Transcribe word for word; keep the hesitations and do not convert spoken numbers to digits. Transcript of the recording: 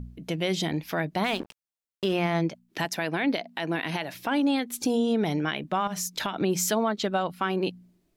division for a bank. And that's where I learned it. I learned I had a finance team, and my boss taught me so much about finding